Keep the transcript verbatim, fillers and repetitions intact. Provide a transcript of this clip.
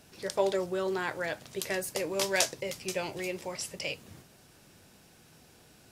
your folder will not rip, because it will rip if you don't reinforce the tape.